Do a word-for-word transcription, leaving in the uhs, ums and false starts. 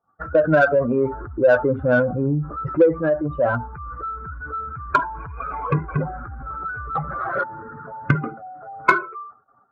step natin is i-atin siyang i-slice natin siya.